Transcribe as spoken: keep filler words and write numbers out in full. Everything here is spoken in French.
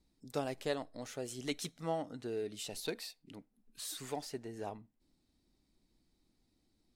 dans laquelle on choisit l'équipement de Licia Sux. Donc souvent c'est des armes